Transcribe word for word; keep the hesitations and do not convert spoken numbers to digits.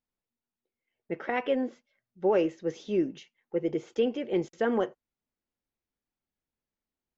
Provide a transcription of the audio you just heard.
McCracken's voice was huge, with a distinctive and somewhat